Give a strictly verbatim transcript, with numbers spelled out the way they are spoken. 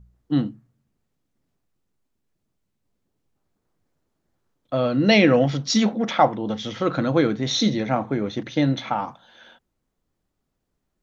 嗯，呃，内容是几乎差不多的，只是可能会有一些细节上会有一些偏差。